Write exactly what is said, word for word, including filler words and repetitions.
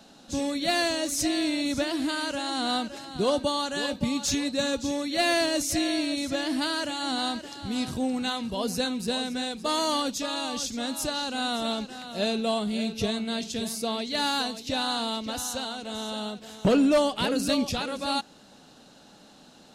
بوی سیب حرم دوباره پیچیده بوی سیب حرم میخونم با زمزمه با چشم ترم الهی که نشه سایت کم از سرم هلو ارزن کربا